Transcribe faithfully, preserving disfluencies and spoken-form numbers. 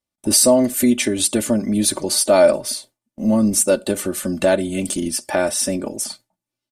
The song features different musical styles, ones that differ from Daddy Yankee's past singles.